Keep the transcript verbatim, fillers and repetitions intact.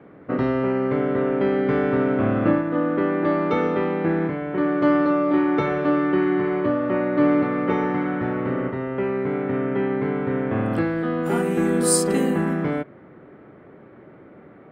Are you still